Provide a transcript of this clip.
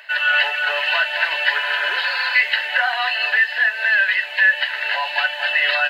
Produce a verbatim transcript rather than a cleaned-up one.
ඔබ මට පුදුයි දහම් දෙසන විට මමත් නිවන්